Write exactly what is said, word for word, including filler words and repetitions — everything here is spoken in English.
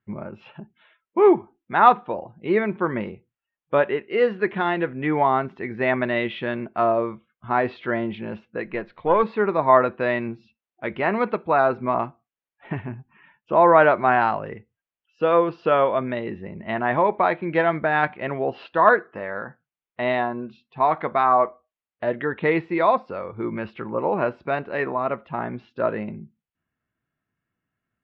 was. Whew, mouthful, even for me. But it is the kind of nuanced examination of high strangeness that gets closer to the heart of things. Again with the plasma. It's all right up my alley. So, so amazing. And I hope I can get them back, and we'll start there and talk about Edgar Cayce also, who Mister Little has spent a lot of time studying.